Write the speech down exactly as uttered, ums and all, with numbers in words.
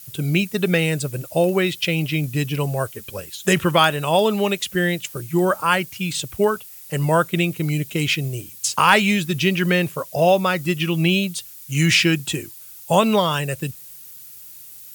to meet the demands of an always changing digital marketplace. They provide an all-in-one experience for your I T support and marketing communication needs. I use the Ginger Men for all my digital needs. You should too. Online at the